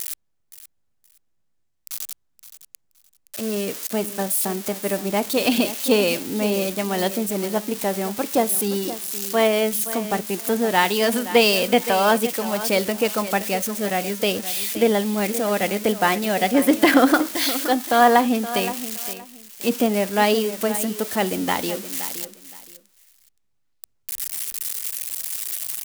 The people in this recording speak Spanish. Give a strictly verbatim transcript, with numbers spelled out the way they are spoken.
Eh, pues bastante, pero mira que, que me llamó la atención esa aplicación porque así puedes compartir tus horarios de, de todo, así como Sheldon que compartía sus horarios de, del almuerzo, horarios del baño, horarios de todo, con toda la gente y tenerlo ahí pues en tu calendario.